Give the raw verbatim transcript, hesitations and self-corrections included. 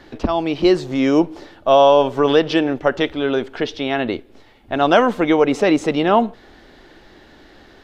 tell me his view of religion and particularly of Christianity. And I'll never forget what he said. He said, you know,